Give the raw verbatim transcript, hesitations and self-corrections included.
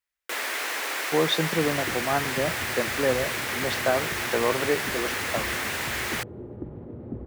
Fou el centre d'una comanda templera i més tard de l'Orde de l'Hospital.